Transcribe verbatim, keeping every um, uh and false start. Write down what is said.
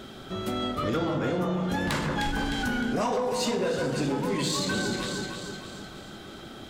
没用啊，没用啊。然后我现在是这个律师。